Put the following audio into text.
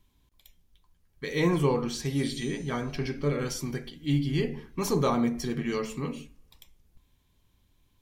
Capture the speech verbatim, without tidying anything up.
Ve en zorlu seyirci, yani çocuklar arasındaki ilgiyi nasıl devam ettirebiliyorsunuz?